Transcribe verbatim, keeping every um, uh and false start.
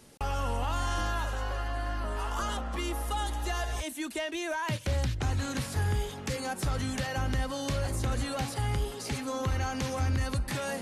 Oh, oh, I'll be fucked up if you can't be right, yeah. I do the same thing I told you that I never would. I told you I changed, even when I knew I never could.